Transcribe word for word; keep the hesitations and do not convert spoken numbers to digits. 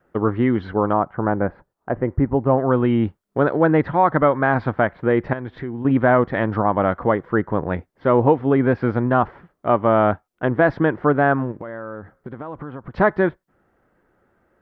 the reviews were not tremendous. I think people don't really... When when they talk about Mass Effect, they tend to leave out Andromeda quite frequently. So hopefully this is enough of a investment for them where the developers are protected.